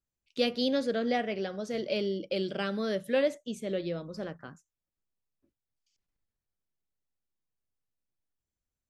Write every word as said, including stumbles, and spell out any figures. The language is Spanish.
que aquí nosotros le arreglamos el, el, el ramo de flores y se lo llevamos a la casa.